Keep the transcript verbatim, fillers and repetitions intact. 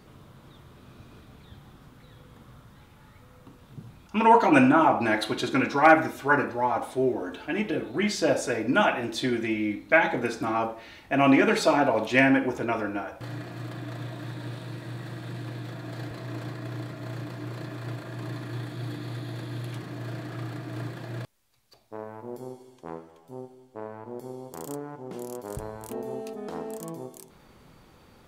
I'm going to work on the knob next, which is going to drive the threaded rod forward. I need to recess a nut into the back of this knob, and on the other side I'll jam it with another nut.